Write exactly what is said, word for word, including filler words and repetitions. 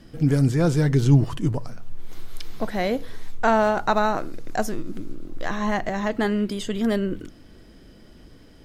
Die werden sehr, sehr gesucht überall. Okay, äh, aber also erhalten dann die Studierenden